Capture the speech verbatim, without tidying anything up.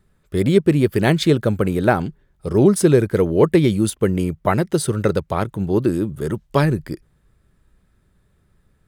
பெரிய பெரிய financial company எல்லாம் ரூல்ஸ்ல இருக்குற ஓட்டைய யூஸ் பண்ணி பணத்த சுரண்டுறத பார்க்கும்போது வெறுப்பா இருக்கு.